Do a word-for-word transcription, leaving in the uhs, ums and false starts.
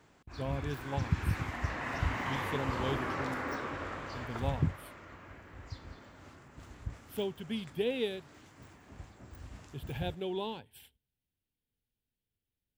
God is love. Jesus said, I'm the way, the truth, and the love. So to be dead is to have no life.